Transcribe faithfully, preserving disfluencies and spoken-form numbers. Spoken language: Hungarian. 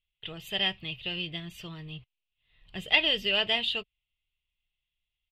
szeretnék röviden szólni. Az előző adások